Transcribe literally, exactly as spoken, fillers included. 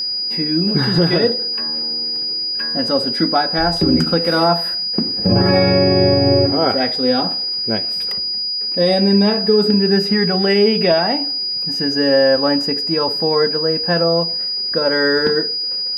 two, which is good. That's also true bypass, so when you click it off, ah, it's actually off. Nice. And then that goes into this here delay guy. This is a Line six D L four delay pedal. Got our